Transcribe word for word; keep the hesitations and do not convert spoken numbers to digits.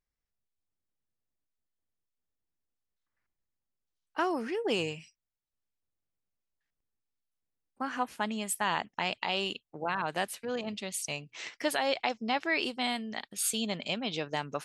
Oh, really? Well, how funny is that? I, I, wow, that's really interesting. Because I, I've never even seen an image of them